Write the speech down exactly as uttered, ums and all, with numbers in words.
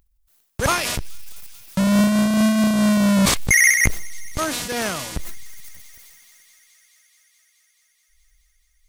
Right. First down.